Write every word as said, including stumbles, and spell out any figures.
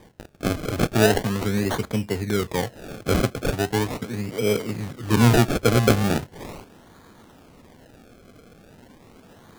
je samozřejmě, když se v tom pohybujete, z jednoho tady bezní.